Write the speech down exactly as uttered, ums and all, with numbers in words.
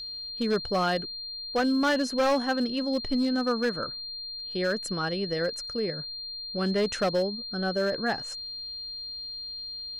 He replied, "One might as well have an evil opinion of a river. Here it's muddy, there it's clear. One day troubled, another at rest."